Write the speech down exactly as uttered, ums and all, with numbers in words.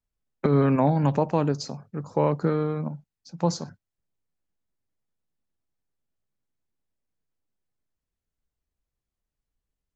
Euh, non, on n'a pas parlé de ça. Je crois que non, c'est pas ça.